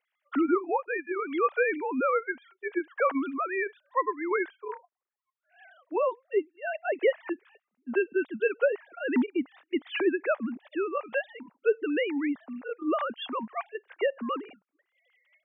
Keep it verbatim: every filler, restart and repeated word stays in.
Because of what they do, and you're saying, well, no, if it's, if it's government money, it's probably wasteful. Well, it, I, I guess it's, there's a bit of both. I mean, it's, it's true that governments do a lot of vetting, but the main reason that large non-profits get money